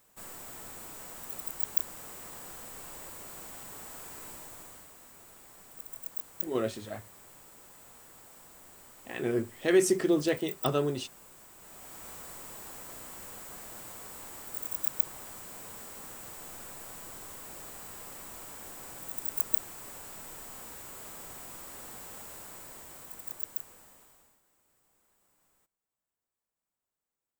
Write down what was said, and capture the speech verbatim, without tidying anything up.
Uğraşacak. Yani hevesi kırılacak adamın işi.